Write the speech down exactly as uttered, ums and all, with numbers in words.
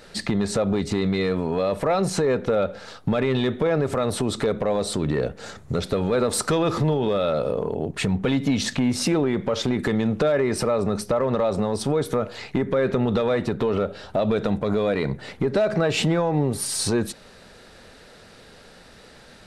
событиями во Франции – это Марин Ле Пен и французское правосудие. Потому что это всколыхнуло, в общем, политические силы, и пошли комментарии с разных сторон разного свойства. И поэтому давайте тоже об этом поговорим. Итак, начнем с...